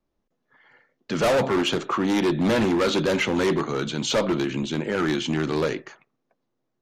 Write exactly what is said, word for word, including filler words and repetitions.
Developers have created many residential neighborhoods and subdivisions in areas near the lake.